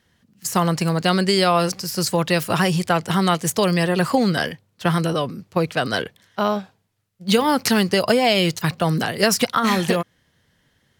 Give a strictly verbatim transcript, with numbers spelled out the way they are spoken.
sa någonting om att ja, men det är jag så svårt, jag hittar, han har alltid stormiga relationer, tror jag handlade om pojkvänner. Ja. Jag klarar inte, och jag är ju tvärtom där. Jag skulle aldrig